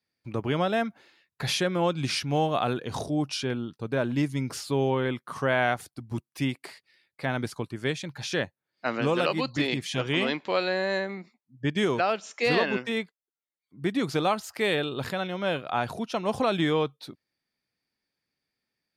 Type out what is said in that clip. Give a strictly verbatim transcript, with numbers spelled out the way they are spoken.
מדברים עליהם, קשה מאוד לשמור על איכות של, אתה יודע, living soil, craft, boutique, cannabis cultivation, קשה. אבל לא זה לא בוטיק, אנחנו רואים פה על בדיוק, large scale. זה לא בוטיק, בדיוק, זה large scale, לכן אני אומר, האיכות שם לא יכולה להיות